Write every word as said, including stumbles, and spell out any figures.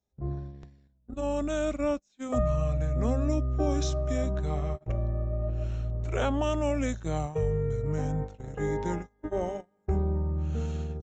Non è razionale, non lo puoi spiegare. Tremano le gambe mentre ride il cuore.